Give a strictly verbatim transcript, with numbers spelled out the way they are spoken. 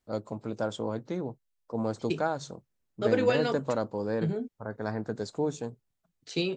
uh, completar su objetivo, como es tu sí. caso. No, pero igual no. Para poder, uh-huh. para que la gente te escuche. Sí,